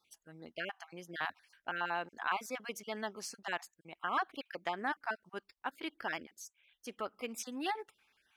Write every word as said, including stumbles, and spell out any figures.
государствами, да, там, не знаю, Азия выделена государствами, а Африка дана как вот африканец. Типа континент